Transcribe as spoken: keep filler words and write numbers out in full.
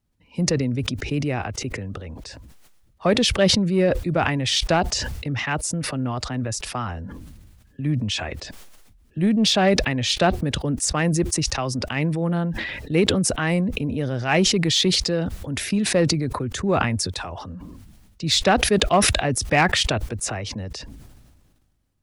hinter den Wikipedia-Artikeln bringt. Heute sprechen wir über eine Stadt im Herzen von Nordrhein-Westfalen, Lüdenscheid. Lüdenscheid, eine Stadt mit rund zweiundsiebzigtausend Einwohnern, lädt uns ein, in ihre reiche Geschichte und vielfältige Kultur einzutauchen. Die Stadt wird oft als Bergstadt bezeichnet.